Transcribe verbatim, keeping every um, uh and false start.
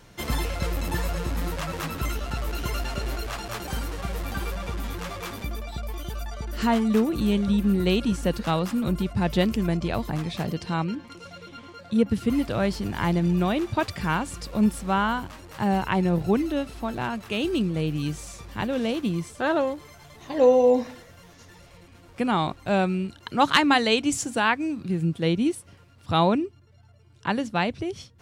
Hallo ihr lieben Ladies da draußen und die paar Gentlemen, die auch eingeschaltet haben. Ihr befindet euch in einem neuen Podcast und zwar äh, eine Runde voller Gaming-Ladies. Hallo Ladies. Hallo. Hallo. Genau, ähm, noch einmal Ladies zu sagen, wir sind Ladies, Frauen, alles weiblich.